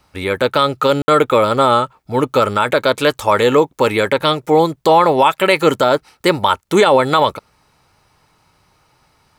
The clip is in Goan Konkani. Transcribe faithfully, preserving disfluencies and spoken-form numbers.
पर्यटकांक कन्नड कळना म्हूण कर्नाटकांतले थोडे लोक पर्यटकांक पळोवन तोंड वांकडे करतात तें मात्तूय आवडना म्हाका.